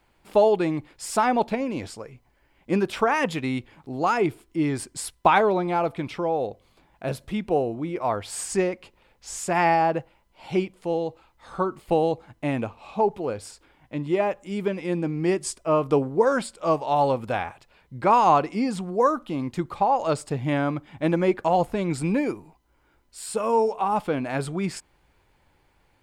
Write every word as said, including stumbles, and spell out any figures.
unfolding simultaneously. In the tragedy, life is spiraling out of control. As people, we are sick, sad, hateful, hurtful, and hopeless. And yet, even in the midst of the worst of all of that, God is working to call us to Him and to make all things new. So often as we